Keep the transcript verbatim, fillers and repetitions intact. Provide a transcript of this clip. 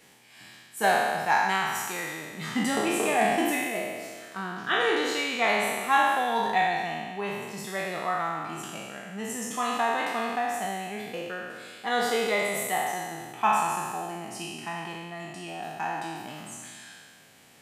So if that math scared you, don't be scared, it's okay. Um, I'm going to just show you guys how to fold everything with just a regular origami piece of paper. And this is twenty-five by twenty-five centimeters paper, and I'll show you guys the steps of the process of folding it so you can kind of get an idea of how to do things.